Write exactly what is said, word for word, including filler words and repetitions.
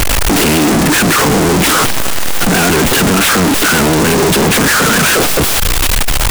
gain control added to the fruits and labeled over.